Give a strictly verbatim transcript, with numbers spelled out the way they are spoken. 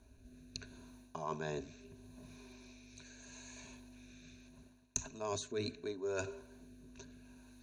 Amen. Last week we were